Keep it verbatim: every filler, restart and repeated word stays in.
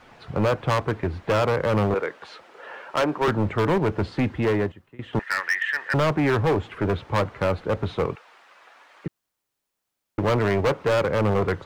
and that topic is data analytics. I'm Gordon Turtle with the C P A Education Foundation, and I'll be your host for this podcast episode. If you're wondering what data analytics